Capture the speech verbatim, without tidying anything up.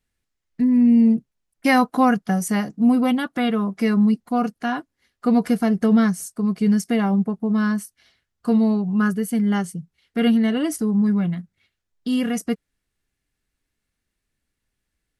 Mm, quedó corta, o sea, muy buena, pero quedó muy corta, como que faltó más, como que uno esperaba un poco más, como más desenlace, pero en general estuvo muy buena. Y respecto